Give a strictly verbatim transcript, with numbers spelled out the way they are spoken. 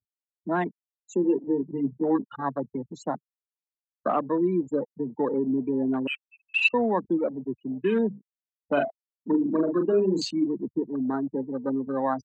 right? So that they, they don't have a deficit. But I believe that they've got to maybe another work out whatever they can do. But when, when I go down and see what the people in Manchester have done over the last